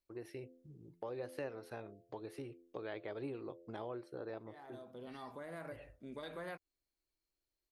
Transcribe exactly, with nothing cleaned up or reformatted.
porque sí, podría ser, o sea, porque sí, porque hay que abrirlo, una bolsa, digamos. Claro, pero no, ¿cuál es la, re- cuál, cuál es la